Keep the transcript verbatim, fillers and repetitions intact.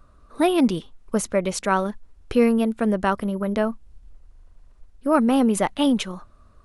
"Landy," whispered Estrella, peering in from the balcony window. "Your mammy's a angel."